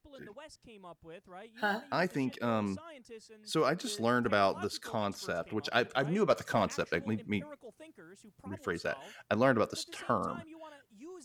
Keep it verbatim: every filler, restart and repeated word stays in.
in the West came up with, right? Huh? I think, um, so I just learned about this concept, which I, I knew about the concept. Let me, me rephrase that. I learned about this term.